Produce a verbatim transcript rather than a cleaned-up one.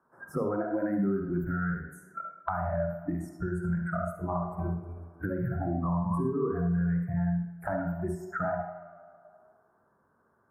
So when I, when I do it with her, it's, I have this person I trust a lot to, that I can hold on to, and that I can kind of distract